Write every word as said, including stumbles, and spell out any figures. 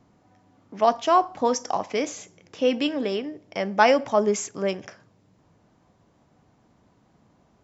Rochor Post Office Tebing Lane and Biopolis Link